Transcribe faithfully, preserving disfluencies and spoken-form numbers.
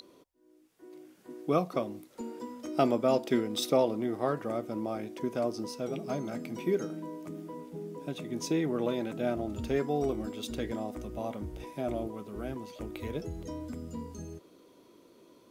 Welcome. I'm about to install a new hard drive in my two thousand seven iMac computer. As you can see, we're laying it down on the table and we're just taking off the bottom panel where the RAM is located.